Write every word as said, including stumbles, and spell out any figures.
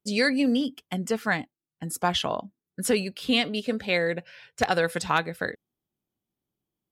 you're unique and different and special. And so you can't be compared to other photographers.